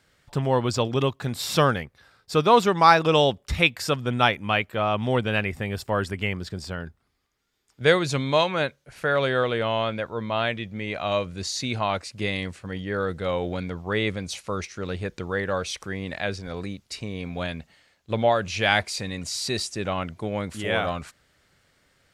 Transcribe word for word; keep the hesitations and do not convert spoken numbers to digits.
Baltimore was a little concerning. So those are my little takes of the night, Mike, uh, more than anything as far as the game is concerned. There was a moment fairly early on that reminded me of the Seahawks game from a year ago when the Ravens first really hit the radar screen as an elite team, when Lamar Jackson insisted on going for yeah. it on